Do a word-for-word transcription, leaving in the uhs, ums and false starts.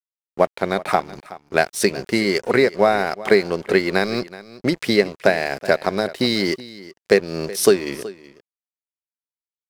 วัฒนธรรมและสิ่งที่เรียกว่าเพลงดนตรีนั้นมิเพียงแต่จะทำหน้าที่เป็นสื่อ